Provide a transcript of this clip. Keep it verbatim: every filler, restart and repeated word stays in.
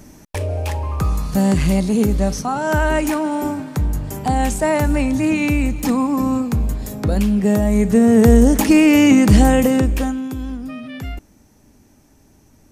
पहली दफा यूं ऐसे मिली तू, बन गई दिल की धड़कन।